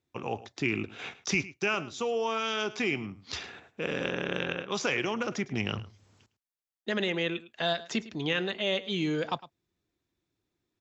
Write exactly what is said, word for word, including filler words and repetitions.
och till titeln. Så Tim, eh, vad säger du om den tippningen? Nej men Emil, eh, tippningen är ju